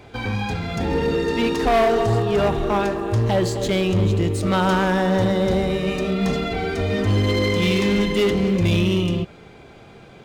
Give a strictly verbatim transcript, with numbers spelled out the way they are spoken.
Because your heart has changed its mind. You didn't mean